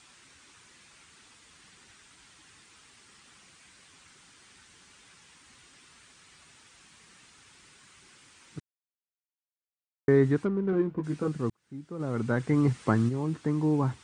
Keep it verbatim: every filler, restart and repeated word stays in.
Eh, yo también le doy un poquito al rockcito. La verdad que en español tengo bastante